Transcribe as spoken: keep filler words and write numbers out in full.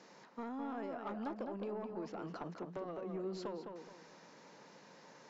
Hi, I'm not the only one who is uncomfortable. You also.